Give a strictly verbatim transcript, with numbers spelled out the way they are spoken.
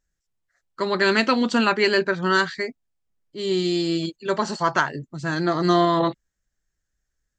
Como que me meto mucho en la piel del personaje y lo paso fatal. O sea, no, no.